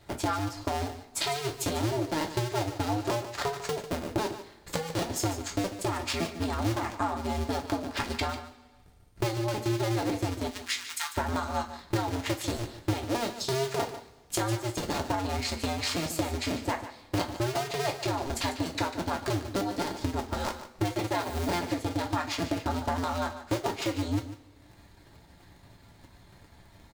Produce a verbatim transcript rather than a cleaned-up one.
将从参与节目的一位劳动康复伙伴分别送出价值两百澳元的购物卡一张。那因为今天的日线节目是比较繁忙了，那我们是请每位听众将自己的发言时间是限制在两分钟之内，这样我们才可以照顾到更多的听众朋友。那现在我们的热线电话是非常的繁忙了，如果是您